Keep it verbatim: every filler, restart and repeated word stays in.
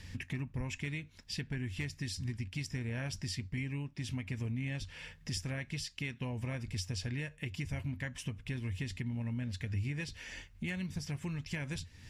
του καιρού πρόσκαιροι σε περιοχές της Δυτικής Στερεάς, της Υπήρου, της Μακεδονίας, της Θράκης και το βράδυ και στη Θεσσαλία. Εκεί θα έχουμε κάποιες τοπικές βροχές και μεμονωμένες καταιγίδες. Οι άνεμοι θα στραφούν νοτιάδες